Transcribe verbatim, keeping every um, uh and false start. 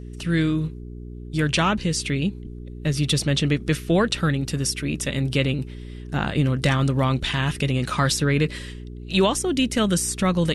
through your job history, as you just mentioned, before turning to the streets and getting, uh, you know, down the wrong path, getting incarcerated. You also detail the struggle that